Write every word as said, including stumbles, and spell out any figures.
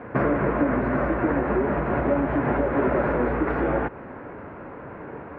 São